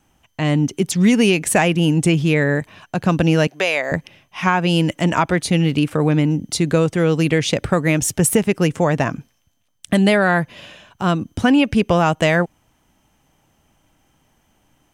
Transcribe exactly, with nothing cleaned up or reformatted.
And it's really exciting to hear a company like Bayer having an opportunity for women to go through a leadership program specifically for them. And there are um, plenty of people out there